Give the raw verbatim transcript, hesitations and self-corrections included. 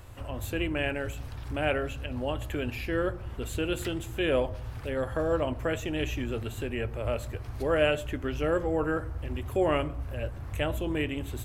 on city manners, matters and wants to ensure the citizens feel they are heard on pressing issues of the city of Pawhuska. Whereas to preserve order and decorum at council meetings, the